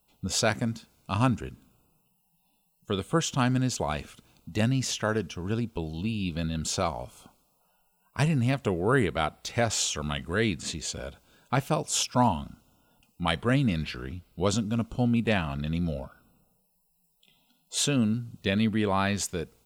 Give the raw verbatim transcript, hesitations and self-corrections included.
The second, a hundred. For the first time in his life, Denny started to really believe in himself. I didn't have to worry about tests or my grades, he said. I felt strong. My brain injury wasn't going to pull me down anymore. Soon, Denny realized that